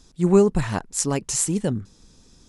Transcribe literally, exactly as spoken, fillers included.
You will perhaps like to see them.